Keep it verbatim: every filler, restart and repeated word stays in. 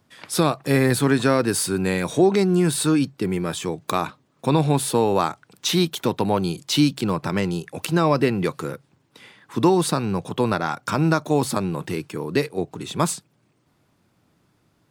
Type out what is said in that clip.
さあ、えー、それじゃあですね、方言ニュースいってみましょうか。この放送は地域とともに地域のために沖縄電力、不動産のことなら神田興産の提供でお送りします。